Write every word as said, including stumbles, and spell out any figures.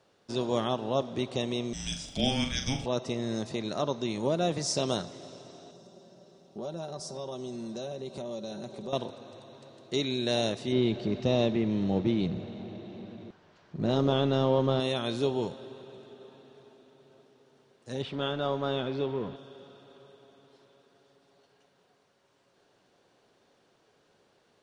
عن ربك من مثقال ذرة في الأرض ولا في السماء ولا أصغر من ذلك ولا أكبر إلا في كتاب مبين. ما معنى وما يعزب؟ إيش معنى وما يعزب؟